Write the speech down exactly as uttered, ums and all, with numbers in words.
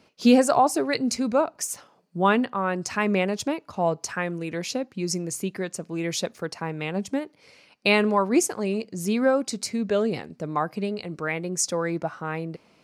He has also written two books, one on time management called Time Leadership, Using the Secrets of Leadership for Time Management, and more recently, Zero to Two Billion, the marketing and branding story behind